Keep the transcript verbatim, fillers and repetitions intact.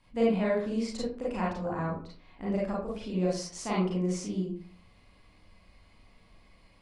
Then Heracles took the cattle out, and the cup of Helios sank in the sea.